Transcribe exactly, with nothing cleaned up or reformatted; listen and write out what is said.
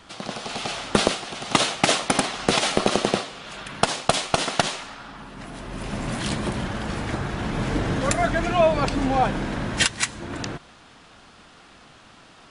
Рок-н-ролл, вашу мать!